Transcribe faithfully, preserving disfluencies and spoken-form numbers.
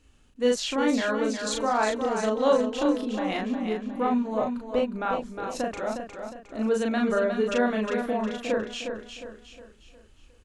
This Schreiner was described as a low, chunky man with grum look, big mouth, et cetera, and was a member of the German Reformed Church.